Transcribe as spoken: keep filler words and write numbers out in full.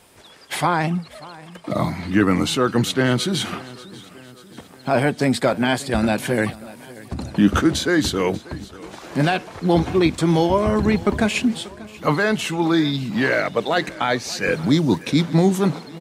Fine. Well, given the circumstances. I heard things got nasty on that ferry. You could say so. And that won't lead to more repercussions? Eventually, yeah, but like I said, we will keep moving.